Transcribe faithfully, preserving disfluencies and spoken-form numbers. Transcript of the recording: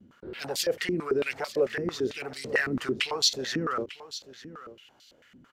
And the fifteen within a couple of days is going to be down to close to zero. Close to zero.